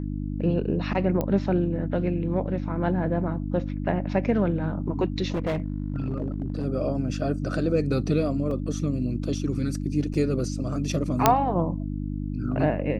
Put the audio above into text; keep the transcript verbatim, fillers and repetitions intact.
الحاجة المقرفة اللي الراجل المقرف عملها ده مع الطفل، فا- فاكر ولا ما كنتش متابع؟ لا لا لا متابع، اه مش عارف ده، خلي بالك ده طلع مرض اصلا ومنتشر وفي ناس كتير كده، بس ما حدش عارف عنهم. اه. يعني آه،